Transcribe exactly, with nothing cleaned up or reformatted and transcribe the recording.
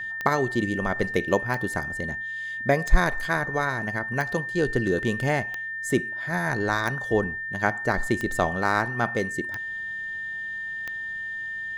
เป้า จี ดี พี ลงมาเป็นติดลบ ห้าจุดสามเปอร์เซ็นต์ นะแบงก์ชาติคาดว่านะครับนักท่องเที่ยวจะเหลือเพียงแค่สิบห้าล้านคนนะครับจากสี่สิบสองล้านมาเป็นสิบ